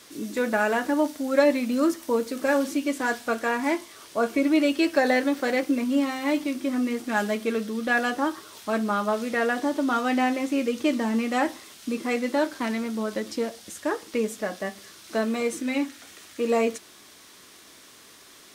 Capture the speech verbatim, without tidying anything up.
जो डाला था वो पूरा रिड्यूस हो चुका है, उसी के साथ पका है। और फिर भी देखिए कलर में फ़र्क नहीं आया है, क्योंकि हमने इसमें आधा किलो दूध डाला था और मावा भी डाला था। तो मावा डालने से ये देखिए दानेदार दिखाई देता है और खाने में बहुत अच्छा इसका टेस्ट आता है। तो मैं इसमें इलायची